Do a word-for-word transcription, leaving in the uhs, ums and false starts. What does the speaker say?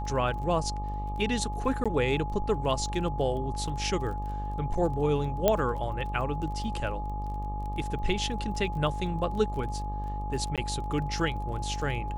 dried rusk, it is a quicker way to put the rusk in a bowl with some sugar and pour boiling water on it out of the tea kettle. If the patient can take nothing but liquids, this makes a good drink when strained.